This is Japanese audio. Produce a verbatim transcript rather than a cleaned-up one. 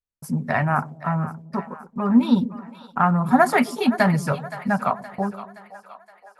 みたいな、あの、ところに、あの、話を聞きに行ったんですよ。なんか、お